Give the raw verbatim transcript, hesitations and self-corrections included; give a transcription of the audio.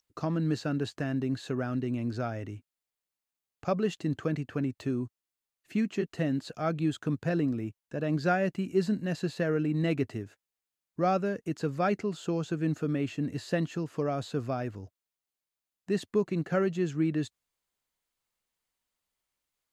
Common Misunderstandings Surrounding Anxiety. Published in twenty twenty-two, Future Tense argues compellingly that anxiety isn't necessarily negative. Rather, it's a vital source of information essential for our survival. This book encourages readers